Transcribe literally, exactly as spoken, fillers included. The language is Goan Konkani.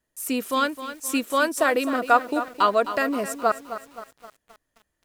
सिफॉन सिफॉन साडी म्हाका खूब आवडटा न्हेसपाक.